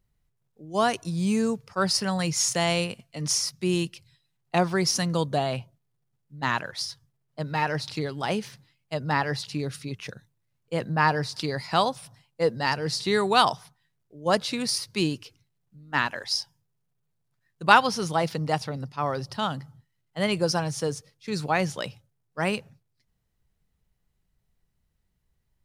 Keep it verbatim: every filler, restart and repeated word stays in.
what you personally say and speak every single day matters. It matters to your life. It matters to your future. It matters to your health. It matters to your wealth. What you speak matters. The Bible says life and death are in the power of the tongue. And then he goes on and says, choose wisely, right?